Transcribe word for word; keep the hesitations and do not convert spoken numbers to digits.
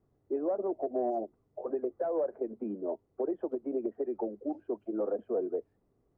Eduardo, como con el Estado argentino, por eso que tiene que ser el concurso quien lo resuelve.